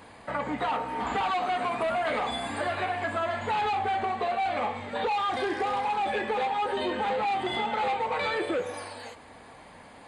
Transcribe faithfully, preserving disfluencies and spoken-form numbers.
Capital, ¿qué es lo que es Tontonega? Ella tiene que saber qué es lo que es Tontonega. Todo así, con la mano así, con la mano así, con la mano así, con la mano así,